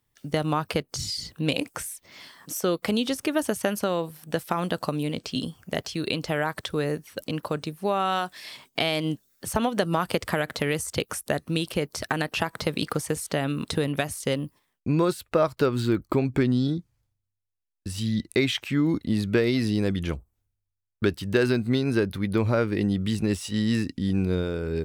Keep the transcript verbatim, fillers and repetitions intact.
their market mix. So can you just give us a sense of the founder community that you interact with in Côte d'Ivoire and some of the market characteristics that make it an attractive ecosystem to invest in? Most part of the company, the H Q is based in Abidjan. But it doesn't mean that we don't have any businesses in uh,